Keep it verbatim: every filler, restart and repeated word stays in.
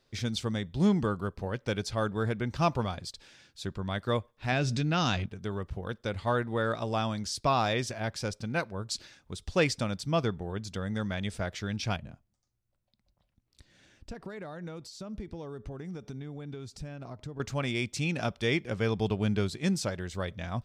from a Bloomberg report that its hardware had been compromised. Supermicro has denied the report that hardware allowing spies access to networks was placed on its motherboards during their manufacture in China. TechRadar notes some people are reporting that the new Windows ten October twenty eighteen update, available to Windows insiders right now,